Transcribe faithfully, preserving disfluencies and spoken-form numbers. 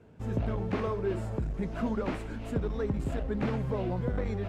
This dude blow this, and kudos to the lady sipping Nuvo. I'm faded